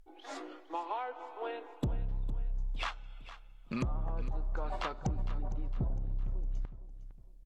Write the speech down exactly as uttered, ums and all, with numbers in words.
My heart went. Yeah. My heart just got stuck between these.